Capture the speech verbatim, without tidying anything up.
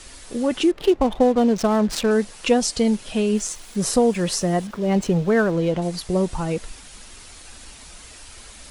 "Would you keep a hold on his arm, sir, just in case?" the soldier said, glancing warily at Ulf's blowpipe.